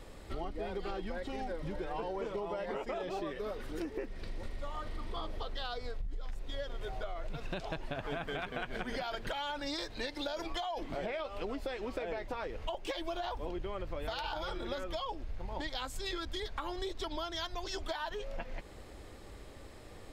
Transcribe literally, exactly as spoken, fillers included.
One thing about YouTube, you can always go back and see that shit. Dark the motherfucker out here. I'm scared of the dark. We got a car in the hit, nigga. Let him go. Hell, we say we say hey. back tire. Okay, whatever. What we doing it for? Five hundred. Let's go. Come on. Nigga, I see you at the. I don't need your money. I know you got it.